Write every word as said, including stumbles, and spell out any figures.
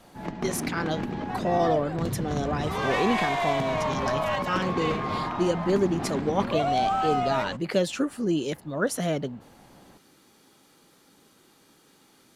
this kind of call or anointing on your life, or any kind of call or anointing in your life, finding the ability to walk in that in God. Because truthfully, if Marissa had to